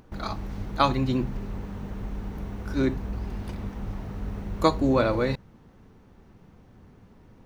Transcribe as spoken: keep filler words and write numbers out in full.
เอาจริงๆคือก็กลัวแหละเว้ย